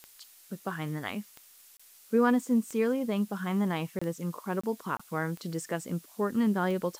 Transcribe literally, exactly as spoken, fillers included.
with Behind the Knife. We want to sincerely thank Behind the Knife for this incredible platform to discuss important and valuable